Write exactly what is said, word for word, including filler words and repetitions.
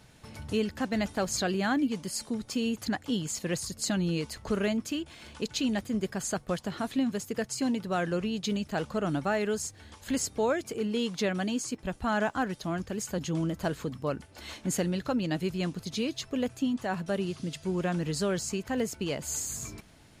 Il-Kabinet Awstraljan jiddiskuti tnaqqis fir-restrizzjonijiet kurrenti, iċ-Ċina tindika s-sapport tagħha fl-investigazzjoni dwar l-oriġini tal-coronavirus, fl-isport il-Lig Ġermaniż jipprepara għar-ritorn tal-istaġun tal-futbol. Insellmilkom jiena Vivian Buttigieg, bullettin ta' aħbarijiet miġbura mir-riżorsi tal-S B S.